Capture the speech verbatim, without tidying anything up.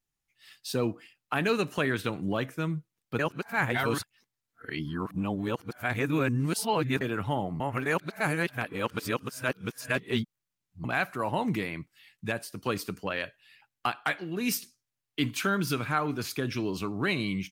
So I know the players don't like them, but they'll you know will whistle get it at home. After a home game, that's the place to play it. Uh, at least in terms of how the schedule is arranged,